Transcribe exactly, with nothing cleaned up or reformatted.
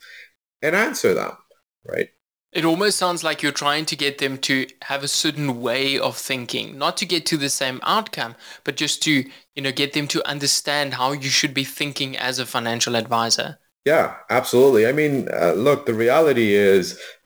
and answer them, right? It almost sounds like you're trying to get them to have a certain way of thinking, not to get to the same outcome, but just to, you know, get them to understand how you should be thinking as a financial advisor. Yeah, absolutely. I mean, uh, look, the reality is